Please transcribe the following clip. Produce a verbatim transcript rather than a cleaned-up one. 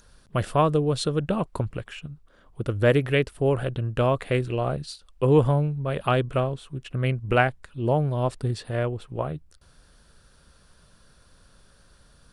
My father was of a dark complexion, with a very great forehead and dark hazel eyes, o'erhung by eyebrows which remained black long after his hair was white.